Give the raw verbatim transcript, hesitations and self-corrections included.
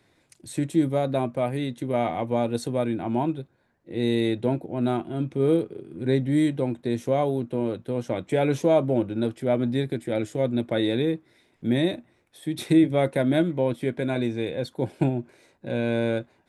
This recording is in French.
Si tu vas dans Paris, tu vas avoir recevoir une amende. Et donc, on a un peu réduit donc, tes choix ou ton, ton choix. Tu as le choix, bon, de ne, tu vas me dire que tu as le choix de ne pas y aller, mais si tu y vas quand même, bon, tu es pénalisé. Est-ce qu'on... euh,